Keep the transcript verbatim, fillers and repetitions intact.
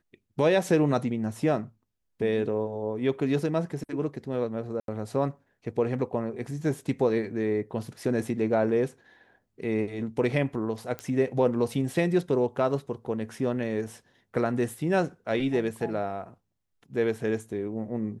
Voy a hacer una adivinación, Ujú. pero yo, cre- yo soy más que seguro que tú me vas, me vas a dar razón, que por ejemplo, cuando existe ese tipo de, de construcciones ilegales, eh, por ejemplo, los accidentes, bueno, los incendios provocados por conexiones clandestinas, ahí Tal debe ser cual. la, debe ser este, un,